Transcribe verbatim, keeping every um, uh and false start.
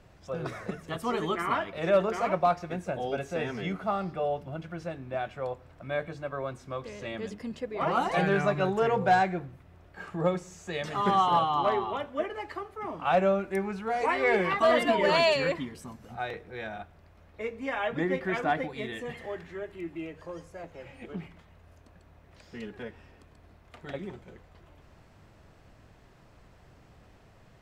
But it's, that's what it looks like. It, it looks like a box of incense, but it says salmon. Yukon Gold, one hundred percent natural, America's number one smoked there, salmon. There's a contributor. What? And there's like a little bag of gross salmon. Oh. Wait, what? Where did that come from? I don't. It was right Why here. I thought it was gonna be like jerky or something. I yeah. It, yeah, I would Maybe think, Chris I would think incense it. or jerky would be a close second. But... Who are you gonna pick? Who are you gonna pick?